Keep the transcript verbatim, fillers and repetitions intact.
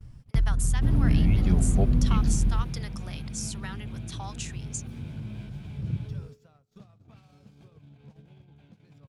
In about seven or eight minutes, Tom stopped in a glade surrounded with tall trees.